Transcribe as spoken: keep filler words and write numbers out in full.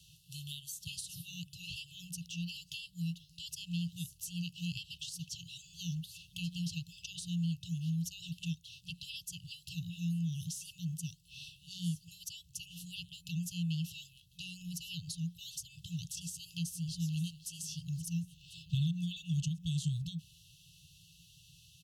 The United States 話對希望藉住呢個機會，多謝美國致力喺 M H 十七空難嘅調查工作上面同澳洲合作，亦都一直要求向俄羅斯問責。而澳洲政府亦都感謝美方對澳洲人所關心同埋切身嘅事上面咧支持澳洲。係啦，咁我哋冇咗播上都。